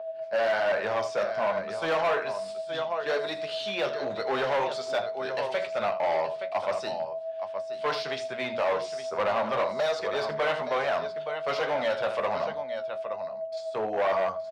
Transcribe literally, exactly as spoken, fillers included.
Eh, jag har sett honom. Så jag har, så jag har, jag är väl inte helt ove, och jag har också sett effekterna av afasi. Först visste vi inte alls vad det handlade om. Men jag ska, jag ska börja från början. Första gången jag träffade honom, så,